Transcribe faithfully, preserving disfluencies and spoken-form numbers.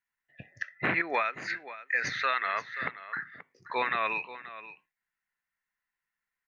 He was a son of Conall.